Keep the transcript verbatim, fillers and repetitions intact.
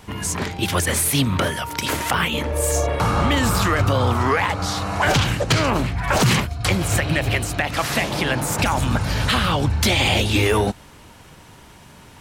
It was a symbol of defiance. Miserable wretch! Insignificant speck of feculent scum! How dare you!